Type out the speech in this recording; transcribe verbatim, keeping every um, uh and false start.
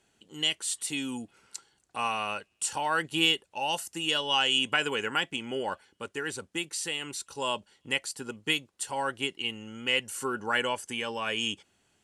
next to uh, Target, off the L I E. By the way, there might be more, but there is a big Sam's Club next to the big Target in Medford, right off the L I E.